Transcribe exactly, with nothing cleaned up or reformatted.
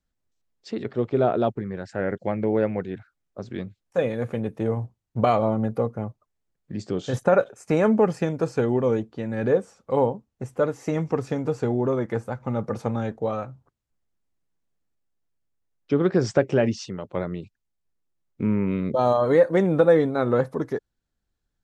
Sí, yo creo que la, la primera, saber cuándo voy a morir. Más bien. Sí, definitivo. Va, va, me toca. Listos. Estar cien por ciento seguro de quién eres o estar cien por ciento seguro de que estás con la persona adecuada. Yo creo que esa está clarísima para mí. Mm, Va, voy a, voy a intentar adivinarlo, es porque